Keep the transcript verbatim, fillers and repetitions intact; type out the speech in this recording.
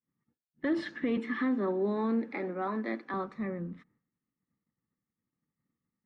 This crater has a worn and rounded outer rim.